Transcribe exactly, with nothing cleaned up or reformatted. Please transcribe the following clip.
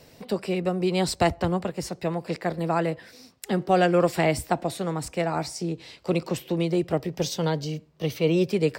che i bambini aspettano, perché sappiamo che il carnevale è un po' la loro festa, possono mascherarsi con i costumi dei propri personaggi preferiti, dei